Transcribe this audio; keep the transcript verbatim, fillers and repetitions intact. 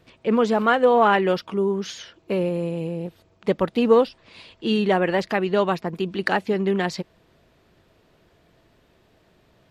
Hemos llamado a los clubs eh, deportivos y la verdad es que ha habido bastante implicación de una